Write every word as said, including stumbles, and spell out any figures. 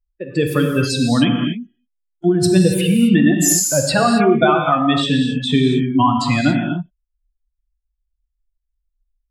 different this morning. I want to spend a few minutes uh, telling you about our mission to Montana.